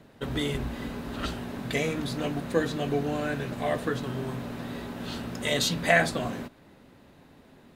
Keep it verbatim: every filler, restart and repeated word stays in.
being Game's number first number one and our first number one, and she passed on it.